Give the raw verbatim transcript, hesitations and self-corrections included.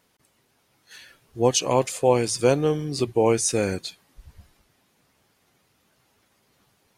"Watch out for his venom," the boy said.